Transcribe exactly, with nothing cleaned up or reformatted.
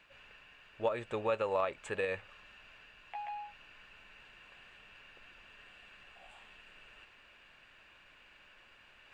What is the weather like today?